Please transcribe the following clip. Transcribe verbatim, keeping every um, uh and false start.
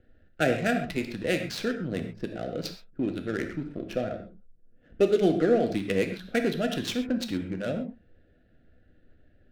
"I have tasted eggs, certainly," said Alice, who was a very truthful child. "But little girls eat eggs quite as much as serpents do, you know."